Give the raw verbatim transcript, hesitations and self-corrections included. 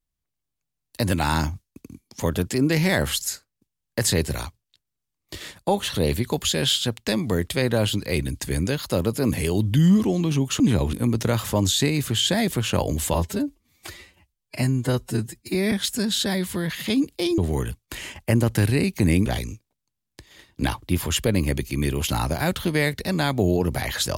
En daarna wordt het in de herfst, et cetera. Ook schreef ik op zes september tweeduizend eenentwintig dat het een heel duur onderzoek zou een bedrag van zeven cijfers zou omvatten. En dat het eerste cijfer geen één zou worden. En dat de rekening zijn. Nou, die voorspelling heb ik inmiddels nader uitgewerkt en naar behoren bijgesteld.